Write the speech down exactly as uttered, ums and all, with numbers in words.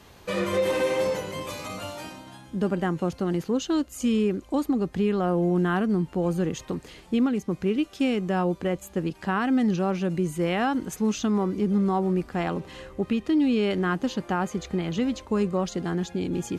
Dobar dan, poštovani slušalci. osmog aprila u Narodnom pozorištu imali smo prilike da u predstavi Carmen Žorža Bizea slušamo jednu novu Mikaelu. U pitanju je Nataša Tasić-Knežević, koji gošće današnje emisije